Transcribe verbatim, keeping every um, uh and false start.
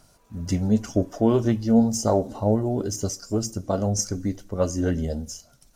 Die Metropolregion São Paulo ist das größte Ballungsgebiet Brasiliens.